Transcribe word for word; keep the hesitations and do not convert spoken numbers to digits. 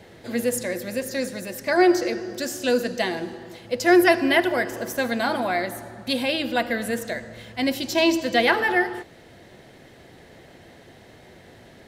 Resistors. Resistors resist current, it just slows it down. It turns out networks of silver nanowires behave like a resistor. And if you change the diameter,